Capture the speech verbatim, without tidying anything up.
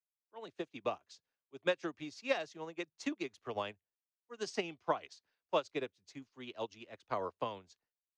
for only fifty bucks. With Metro P C S, you only get two gigs per line for the same price. Plus, get up to two free L G X Power phones